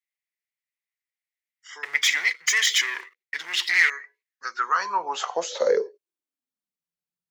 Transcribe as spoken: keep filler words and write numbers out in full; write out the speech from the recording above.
From its unique gesture, it was clear that the rhino was hostile.